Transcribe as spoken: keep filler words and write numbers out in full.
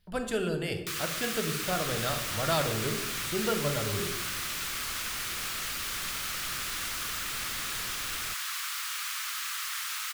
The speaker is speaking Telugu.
ప్రపంచంలోనే అత్యంత విస్తారమైన మడ అడవులు సుందర్బన్ అడవులు.